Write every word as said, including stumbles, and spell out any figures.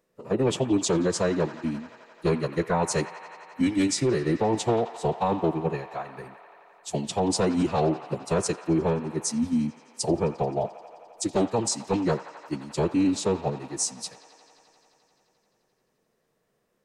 喺呢個充滿罪嘅世入面，讓人嘅價值遠遠超離你當初所頒佈俾我哋嘅誡命。從創世以後，人就一直背向你嘅旨意，走向墮落，直到今時今日，仍然做一啲傷害你嘅事情。